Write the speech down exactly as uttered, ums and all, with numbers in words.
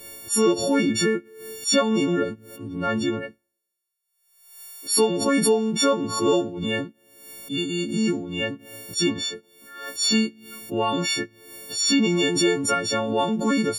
子惠之，江陵人，南京人。宋徽宗政和五年（一一一五年）进士，妻王氏。熙宁年间，宰相王圭的